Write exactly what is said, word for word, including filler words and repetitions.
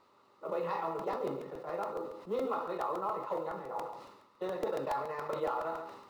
Nó bởi hai ông dám nhìn cái thực tế đó, nhưng mà thái độ nó thì không dám thay đổi. Cho nên cái tình trạng Việt Nam bây giờ đó